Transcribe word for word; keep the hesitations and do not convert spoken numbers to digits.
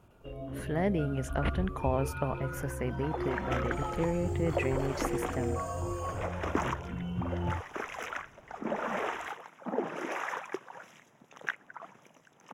Flooding is often caused or exacerbated by the deteriorated drainage system.